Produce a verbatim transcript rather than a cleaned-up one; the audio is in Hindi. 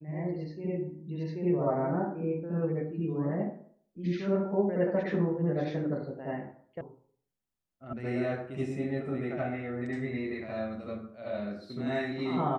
है जिसके जिसके द्वारा ना एक व्यक्ति जो है ईश्वर को प्रत्यक्ष रूप में दर्शन कर सकता है। क्या भैया किसी ने तो देखा नहीं है, मैंने भी नहीं देखा है, मतलब अ, सुना है कि हाँ